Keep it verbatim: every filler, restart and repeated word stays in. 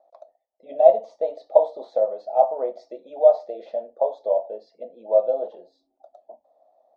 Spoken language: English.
The United States Postal Service operates the Ewa Station Post Office in Ewa Villages.